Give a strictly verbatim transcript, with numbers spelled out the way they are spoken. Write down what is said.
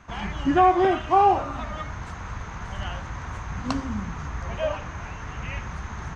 You don't live Paul.